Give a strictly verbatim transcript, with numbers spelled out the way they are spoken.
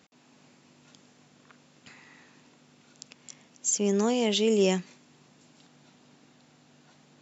свиное желе